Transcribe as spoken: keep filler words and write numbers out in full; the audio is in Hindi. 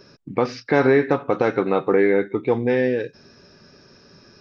बस का रेट अब पता करना पड़ेगा क्योंकि हमने